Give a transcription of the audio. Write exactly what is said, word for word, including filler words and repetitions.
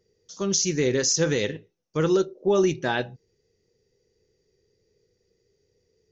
es considera sever per la qualitat